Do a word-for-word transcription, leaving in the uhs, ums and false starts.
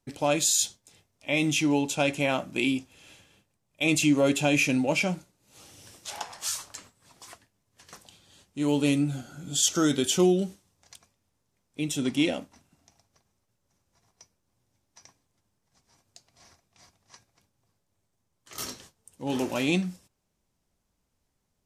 place, and you will take out the anti-rotation washer. You will then screw the tool into the gear. All the way in.